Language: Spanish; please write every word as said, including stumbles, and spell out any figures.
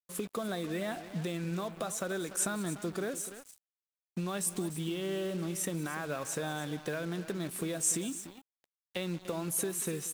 fui con la idea de no pasar el examen, ¿tú crees? No estudié, no hice nada, o sea, literalmente me fui así. Entonces,